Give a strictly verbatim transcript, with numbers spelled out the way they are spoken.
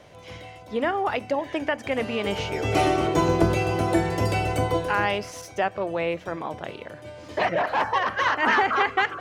You know, I don't think that's going to be an issue. I step away from Altair.